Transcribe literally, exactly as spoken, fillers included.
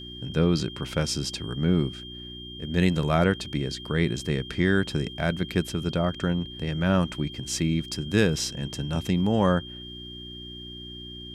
and those it professes to remove. Admitting the latter to be as great as they appear to the advocates of the doctrine, they amount, we conceive, to this and to nothing more,